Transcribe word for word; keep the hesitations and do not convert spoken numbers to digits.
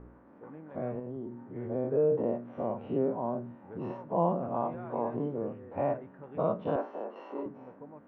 Kindly remember that from here on, it's all about for him to pet, not just a seat.